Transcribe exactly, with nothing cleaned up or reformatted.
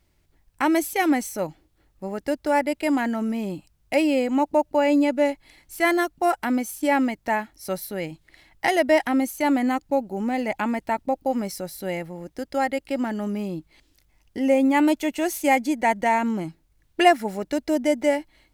Ame sia ame sɔ, vovototo aɖeke manɔmee eye mɔkpɔkpɔe nye be sea nakpɔ ame sia ame ta sɔsɔe. Ele be ame sia ame nakpɔ gome le ametakpɔkpɔ me sɔsɔe vovototo aɖeke manɔmee. Le nyametsotso sia dzi dada me kple vovototo dede,